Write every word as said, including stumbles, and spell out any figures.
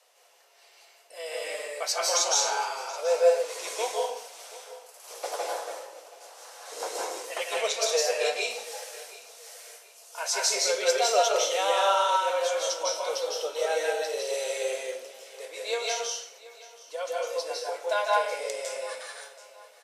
Eh, pasamos a, a ver, ver el equipo. El equipo es este de aquí. Así a simple vista, los que ya lleváis unos cuantos tutoriales de, de vídeos, ya os podéis dar cuenta que